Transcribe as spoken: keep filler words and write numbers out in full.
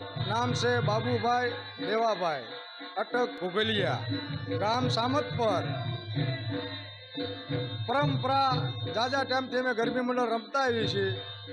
नाम से बाबूभाई देवाभाई, अटक घुगलिया, गाम सामतपर। परंपरा जाजा टाइम थी अमे गरबी मंडल रमता आवी छे।